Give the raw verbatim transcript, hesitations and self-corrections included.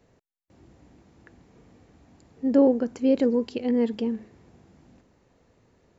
долго тверь луки энергия